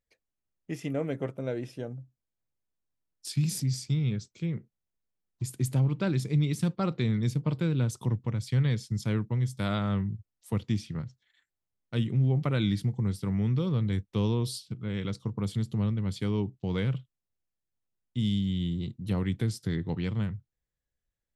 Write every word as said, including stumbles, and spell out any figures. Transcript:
Y si no, me cortan la visión. Sí, sí, sí, es que es- está brutal. Es- en esa parte, en esa parte de las corporaciones en Cyberpunk está fuertísimas. Hay un buen paralelismo con nuestro mundo donde todas las corporaciones tomaron demasiado poder y ya ahorita este, gobiernan.